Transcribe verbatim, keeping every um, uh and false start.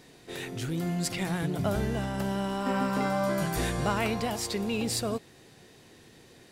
Dreams can allow my destiny so